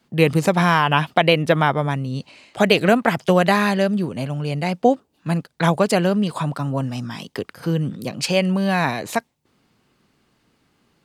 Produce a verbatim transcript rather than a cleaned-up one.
เดือนพฤษภานะประเด็นจะมาประมาณนี้พอเด็กเริ่มปรับตัวได้เริ่มอยู่ในโรงเรียนได้ปุ๊บมันเราก็จะเริ่มมีความกังวลใหม่ๆเกิดขึ้นอย่างเช่นเมื่อสัก